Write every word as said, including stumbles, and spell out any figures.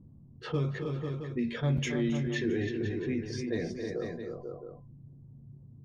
took the country to a complete standstill.